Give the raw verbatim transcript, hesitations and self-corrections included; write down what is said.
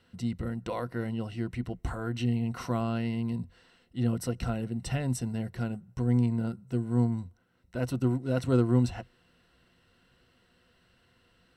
deeper and darker, and you'll hear people purging and crying, and you know, it's like kind of intense, and they're kind of bringing the, the room. That's what the that's where the room's. Ha-